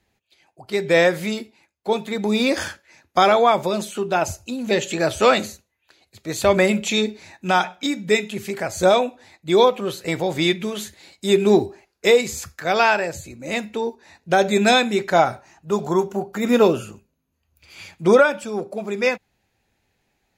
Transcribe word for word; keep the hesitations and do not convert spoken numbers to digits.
o que deve contribuir para o avanço das investigações, especialmente na identificação de outros envolvidos e no esclarecimento da dinâmica do grupo criminoso. Durante o cumprimento